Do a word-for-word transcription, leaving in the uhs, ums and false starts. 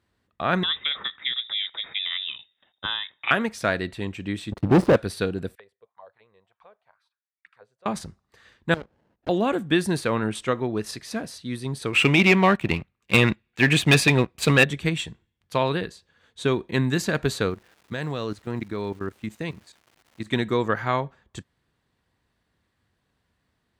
I'm I'm excited to introduce you to this episode of the Facebook Marketing Ninja podcast because it's awesome. Now, a lot of business owners struggle with success using social media marketing, and they're just missing some education. That's all it is. So in this episode, Manuel is going to go over a few things. He's going to go over how to